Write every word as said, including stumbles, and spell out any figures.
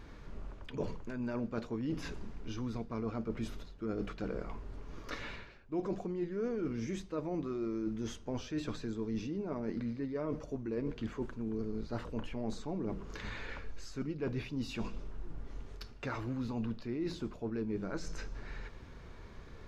Bon, n'allons pas trop vite, je vous en parlerai un peu plus tout, euh, tout à l'heure. Donc en premier lieu, juste avant de, de se pencher sur ses origines, il y a un problème qu'il faut que nous affrontions ensemble, celui de la définition. Car vous vous en doutez, ce problème est vaste.